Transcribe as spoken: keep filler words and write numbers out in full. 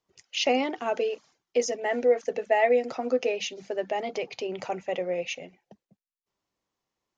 Cheyenne Abbey is a member of the Bavarian Congregation for the Benedictine Confederation.